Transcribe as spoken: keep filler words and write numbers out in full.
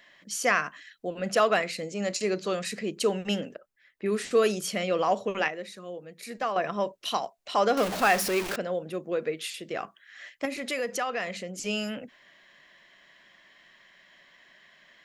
下，我们交感神经的这个作用是可以救命的。比如说以前有老虎来的时候，我们知道了，然后跑跑得很快，所以可能我们就不会被吃掉。但是这个交感神经